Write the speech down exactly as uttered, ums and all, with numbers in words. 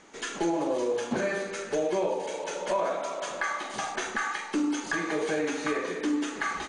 uno, tres, bongo, ora, cinco, sei, siete.